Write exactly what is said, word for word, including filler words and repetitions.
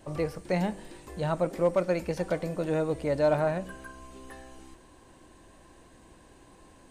आप देख सकते हैं यहाँ पर प्रॉपर तरीके से कटिंग को जो है वो किया जा रहा है।